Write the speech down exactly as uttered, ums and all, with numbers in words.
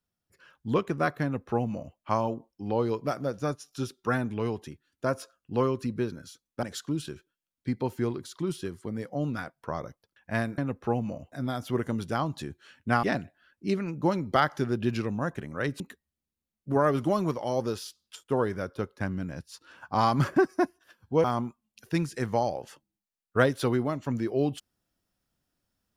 Look at that kind of promo. How loyal that, that that's just brand loyalty. That's loyalty business. That exclusive. People feel exclusive when they own that product and, and a promo. And that's what it comes down to. Now, again, even going back to the digital marketing, right? Where I was going with all this story that took ten minutes, um, what um, things evolve, right? So we went from the old